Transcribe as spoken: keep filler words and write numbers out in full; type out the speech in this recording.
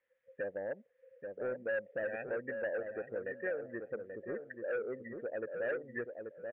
sehr warm. Und ähm, seine Freundin war auf der Toilette und wir kommen zurück, äh, irgendwie so alle drei und wir alle drei